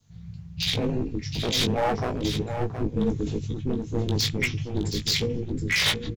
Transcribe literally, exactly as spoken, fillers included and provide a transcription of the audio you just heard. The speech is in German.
Schon entsprechend Lager und Lager, und da wird jetzt nicht mehr so, dass wir schon dran sitzen und sich